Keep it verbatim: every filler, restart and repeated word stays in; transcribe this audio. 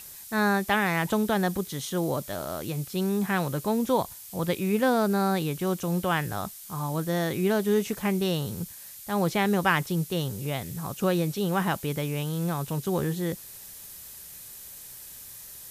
那当然啊，中断的不只是我的眼睛和我的工作，我的娱乐呢也就中断了啊、哦。我的娱乐就是去看电影，但我现在没有办法进电影院、哦、除了眼睛以外还有别的原因哦。总之我就是